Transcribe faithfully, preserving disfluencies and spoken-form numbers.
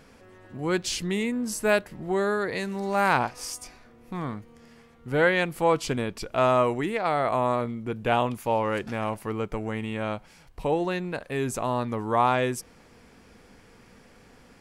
Which means that we're in last. Hmm. Very unfortunate. Uh, we are on the downfall right now for Lithuania. Poland is on the rise.